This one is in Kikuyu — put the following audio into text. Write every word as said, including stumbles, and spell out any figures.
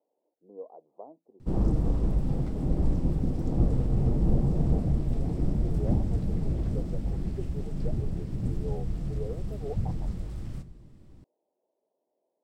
Neo Advantry.